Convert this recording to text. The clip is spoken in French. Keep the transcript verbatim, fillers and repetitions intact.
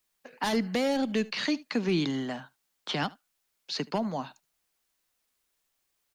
Albert de Criqueville. Tiens, c'est pour moi.